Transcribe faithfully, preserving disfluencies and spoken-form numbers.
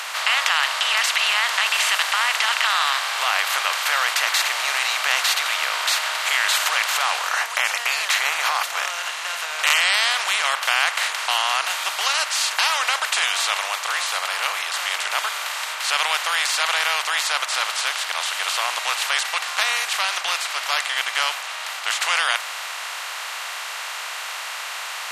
And on E S P N ninety-seven point five dot com. Live from the Veritex Community Bank Studios, here's Fred Faour and A J Hoffman. And we are back on the Blitz. Hour number two, seven one three, seven eight zero, E S P N's your number. seven one three, seven eight zero, three seven seven six. You can also get us on the Blitz Facebook page. Find the Blitz, click like, you're good to go. There's Twitter at